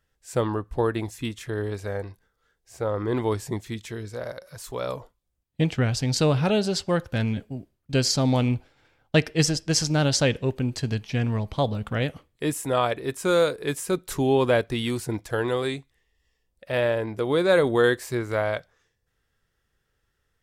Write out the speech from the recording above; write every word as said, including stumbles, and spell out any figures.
some reporting features and some invoicing features as well. Interesting. So how does this work then? Does someone, like, is this, this is not a site open to the general public, right? It's not. It's a, it's a tool that they use internally. And the way that it works is that